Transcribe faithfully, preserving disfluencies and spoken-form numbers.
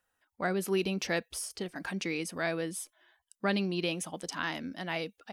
where I was leading trips to different countries, where I was running meetings all the time. And I, I